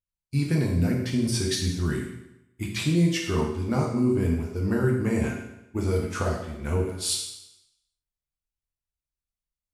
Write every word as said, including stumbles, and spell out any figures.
Even in nineteen sixty-three, a teenage girl did not move in with a married man without attracting notice.